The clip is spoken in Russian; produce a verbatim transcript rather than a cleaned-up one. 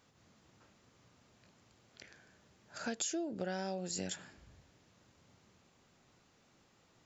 хочу браузер